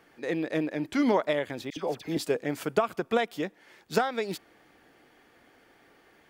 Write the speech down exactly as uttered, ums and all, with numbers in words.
een, een, een tumor ergens is, of tenminste een verdachte plekje, zijn we in